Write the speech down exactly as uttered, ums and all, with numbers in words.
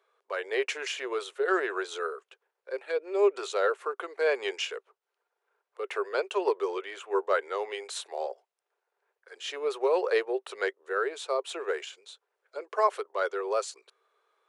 By nature she was very reserved and had no desire for companionship, but her mental abilities were by no means small, and she was well able to make various observations and profit by their lessons.